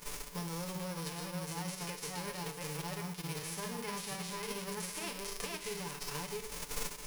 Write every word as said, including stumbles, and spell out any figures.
When the little boy was rolling his eyes to get the dirt out of it, Leonard made a sudden dash out of it and even escaped. Did you figure out how I did?